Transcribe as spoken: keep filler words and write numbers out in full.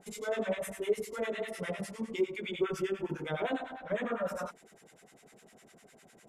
square minus a square x minus two a cube equals zero கொடுத்திருக்காங்க. என்ன பண்ணலாம்?